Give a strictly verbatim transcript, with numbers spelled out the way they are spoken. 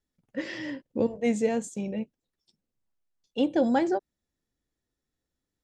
Vamos dizer assim, né? Então, mais ou